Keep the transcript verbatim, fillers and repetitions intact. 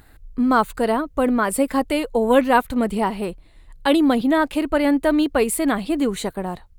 माफ करा, पण माझे खाते ओव्हरड्राफ्टमध्ये आहे आणि महिनाअखेरपर्यंत मी पैसे नाही देऊ शकणार.